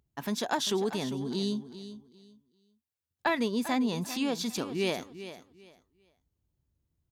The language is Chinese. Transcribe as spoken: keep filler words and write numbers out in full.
百分之二十五点零一。二零一三年七月至九月